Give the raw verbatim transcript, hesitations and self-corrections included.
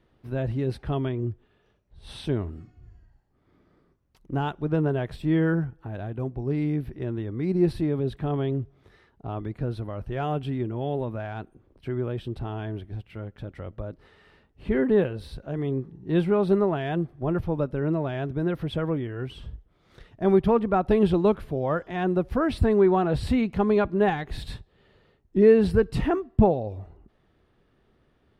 that he is coming soon. Not within the next year. I, I don't believe in the immediacy of his coming uh, because of our theology, you know, all of that, tribulation times, et cetera, et cetera. But here it is. I mean, Israel's in the land. Wonderful that they're in the land. They've been there for several years. And we told you about things to look for. And the first thing we want to see coming up next is the temple.